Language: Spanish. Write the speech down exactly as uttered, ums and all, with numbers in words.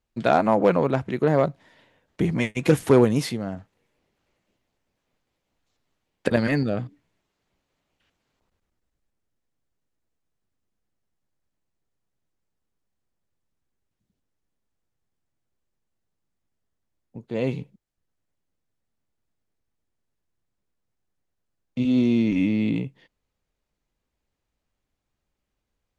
Ah, no, bueno, las películas de Batman. Peacemaker fue buenísima. Tremendo. Ok. Y...